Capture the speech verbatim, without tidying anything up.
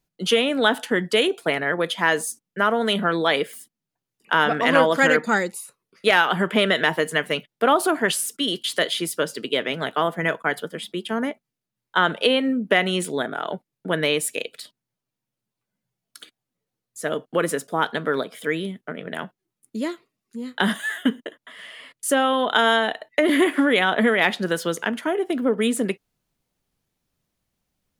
Jane left her day planner, which has not only her life um, all and all of her credit cards. Yeah, her payment methods and everything, but also her speech that she's supposed to be giving, like all of her note cards with her speech on it, um, in Benny's limo when they escaped. So what is this, plot number like three? I don't even know. Yeah, yeah. Uh, so uh, her, rea- her reaction to this was, I'm trying to think of a reason to